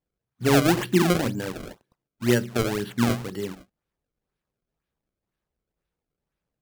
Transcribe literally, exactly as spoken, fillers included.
There will be more now, yet there is more within.